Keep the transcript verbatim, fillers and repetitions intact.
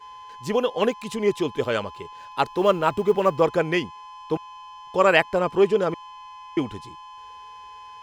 জীবনে অনেক কিছু নিয়ে চলতে হয় আমাকে, আর তোমার নাটুকেপনার দরকার নেই। তোমার করার একটানা প্রয়োজনে আমি উঠেছি।